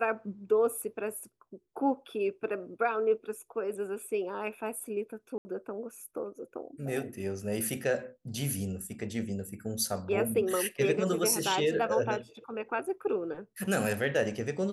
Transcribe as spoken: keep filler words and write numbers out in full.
para doce, para cookie, para brownie, para as coisas assim. Ai, facilita tudo, é tão gostoso, tão bom. Meu Deus, né? E fica divino, fica divino, fica um sabor. E assim, Quer ver manteiga quando de você verdade cheira? dá vontade de comer quase cru, né? Não, é verdade. Quer ver quando